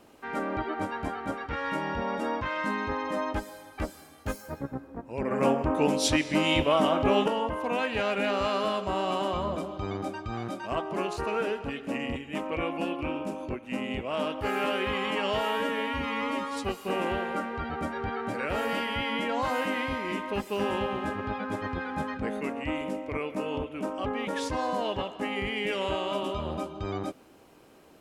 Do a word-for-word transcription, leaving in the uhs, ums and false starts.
Non concebivano fra jarama a prostredí kýny provodu chodíva kraj, aj co to, kraj, aj toto. Nechodím pro vodu, abych sa napíla.